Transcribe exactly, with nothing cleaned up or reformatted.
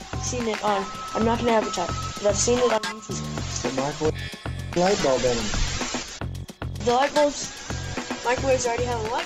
seen it on, I'm not gonna advertise, but I've seen it on YouTube. It's the microwave light bulb in them. The light bulbs, microwaves already have a what?